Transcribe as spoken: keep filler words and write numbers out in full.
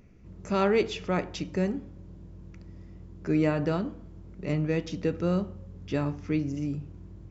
Karaage Fried Chicken Gyudon and Vegetable Jalfrezi